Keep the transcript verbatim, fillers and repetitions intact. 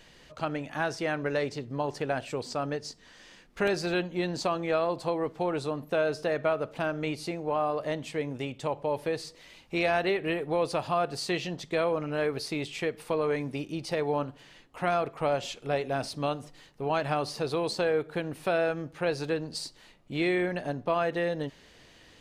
Coming ASEAN-related multilateral summits. President Yoon Suk-yeol told reporters on Thursday about the planned meeting while entering the top office. He added it was a hard decision to go on an overseas trip following the Itaewon crowd crush late last month. The White House has also confirmed Presidents Yoon and Biden